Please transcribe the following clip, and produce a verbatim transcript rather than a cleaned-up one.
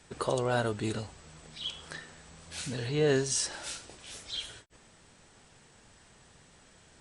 The Colorado beetle. There he is.